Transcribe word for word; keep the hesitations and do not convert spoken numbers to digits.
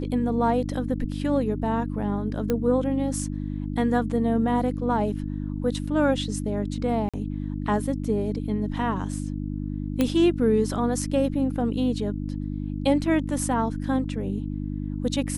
in the light of the peculiar background of the wilderness and of the nomadic life which flourishes there today, as it did in the past. The Hebrews, on escaping from Egypt, entered the south country, which